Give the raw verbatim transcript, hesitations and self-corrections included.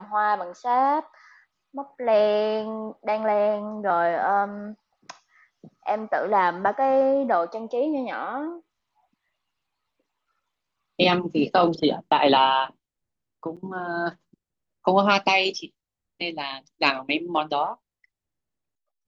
hoa bằng sáp, móc len, đan len, rồi um, em tự làm ba cái đồ trang trí nhỏ nhỏ. Em thì không chị ạ, tại là cũng uh, không có hoa tay chị, nên là làm mấy món đó.